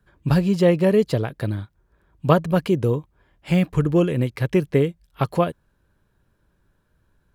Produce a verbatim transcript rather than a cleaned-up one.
ᱵᱷᱟᱹᱜᱤ ᱡᱟᱭᱜᱟ ᱨᱮ ᱪᱟᱞᱟᱜ ᱠᱟᱱᱟ ᱾ ᱵᱟᱫᱽ ᱵᱟᱹᱠᱤ ᱫᱚ ᱦᱮᱸ ᱯᱷᱩᱴᱵᱚᱞ ᱮᱱᱮᱡ ᱠᱷᱟᱹᱛᱤᱨ ᱛᱮ ᱟᱠᱚᱣᱟᱜ